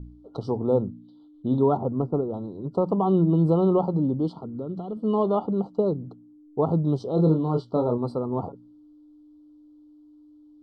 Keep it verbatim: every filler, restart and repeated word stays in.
كشغلانه. يجي واحد مثلا، يعني انت طبعا من زمان الواحد اللي بيشحت ده انت عارف ان هو ده واحد محتاج، واحد مش قادر ان هو يشتغل مثلا، واحد